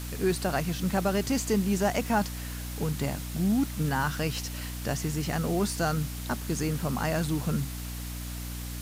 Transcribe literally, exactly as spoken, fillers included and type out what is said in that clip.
der österreichischen Kabarettistin Lisa Eckert und der guten Nachricht, dass sie sich an Ostern, abgesehen vom Eiersuchen,